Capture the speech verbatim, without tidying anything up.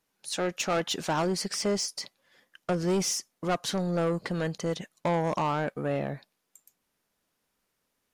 surcharge values exist, of these Robson Lowe commented, all are rare.